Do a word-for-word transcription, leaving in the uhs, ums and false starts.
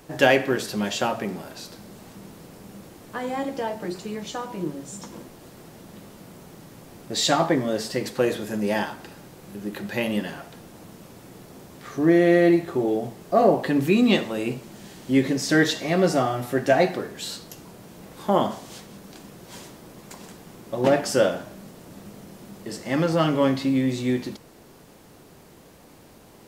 diapers to my shopping list. I added diapers to your shopping list. The shopping list takes place within the app, the companion app. Pretty cool. Oh, conveniently, you can search Amazon for diapers. Huh. Alexa, is Amazon going to use you to